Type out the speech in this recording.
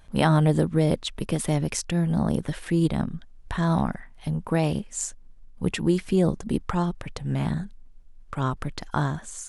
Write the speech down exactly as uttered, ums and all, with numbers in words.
We honor the rich because they have externally the freedom, power, and grace which we feel to be proper to man, proper to us.